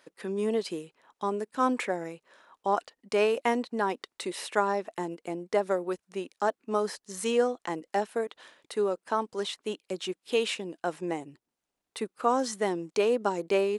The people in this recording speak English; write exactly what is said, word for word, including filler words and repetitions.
The community, on the contrary, ought day and night to strive and endeavor with the utmost zeal and effort to accomplish the education of men, to cause them day by day